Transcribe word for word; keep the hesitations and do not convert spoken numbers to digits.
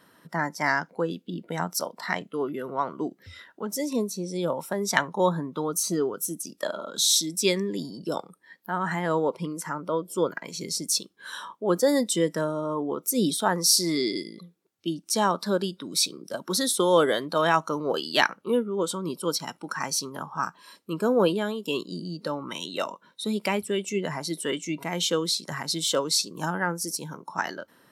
大家规避，不要走太多冤枉路。我之前其实有分享过很多次我自己的时间利用，然后还有我平常都做哪一些事情。我真的觉得我自己算是比较特立独行的，不是所有人都要跟我一样，因为如果说你做起来不开心的话，你跟我一样一点意义都没有。所以该追剧的还是追剧，该休息的还是休息，你要让自己很快乐。